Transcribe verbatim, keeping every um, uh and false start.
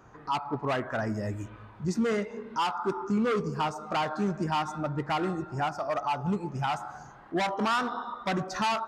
आपको प्रोवाइड कराई जाएगी, जिसमें आपके तीनों इतिहास, प्राचीन इतिहास, मध्यकालीन इतिहास और आधुनिक इतिहास, वर्तमान परीक्षा